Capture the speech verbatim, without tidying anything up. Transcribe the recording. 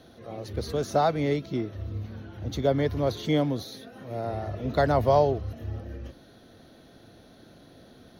As pessoas sabem aí que antigamente nós tínhamos uh, um carnaval